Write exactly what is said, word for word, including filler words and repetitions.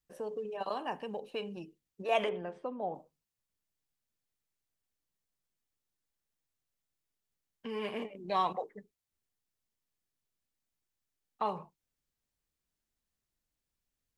Xưa tôi nhớ là cái bộ phim gì Gia đình là số một. Ừ, ừ, rồi bộ phim. Ồ,